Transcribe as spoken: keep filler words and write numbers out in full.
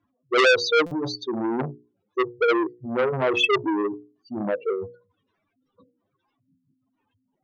They are servants to me. If they know my schedule, he muttered.